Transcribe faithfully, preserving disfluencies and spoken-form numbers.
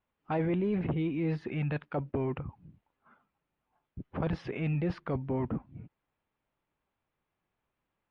I believe he is in that cupboard. What's in this cupboard?